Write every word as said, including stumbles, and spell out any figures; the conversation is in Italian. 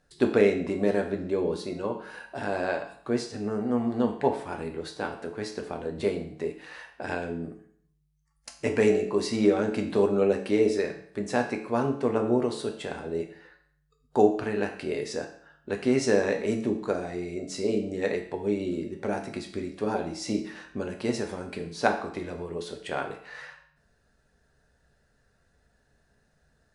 stupendi, meravigliosi, no? Uh, questo non, non, non può fare lo Stato, questo fa la gente. Um, ebbene così, anche intorno alla Chiesa, pensate quanto lavoro sociale copre la Chiesa. La Chiesa educa e insegna e poi le pratiche spirituali, sì, ma la Chiesa fa anche un sacco di lavoro sociale.